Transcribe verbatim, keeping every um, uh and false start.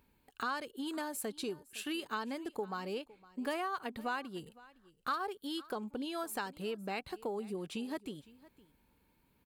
આરઈના સચિવ શ્રી આનંદ કુમારે ગયા અઠવાડિયે આરઈ કંપનીઓ સાથે બેઠકો યોજી હતી.